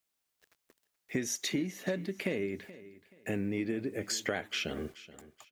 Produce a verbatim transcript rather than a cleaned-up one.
His teeth had decayed and needed extraction.